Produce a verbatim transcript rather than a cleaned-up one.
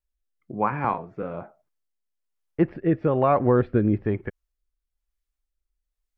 Wow. The It's it's a lot worse than you think.